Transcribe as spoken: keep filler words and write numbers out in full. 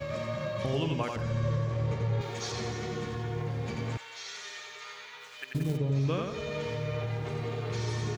Oğlum bak. Benim odamda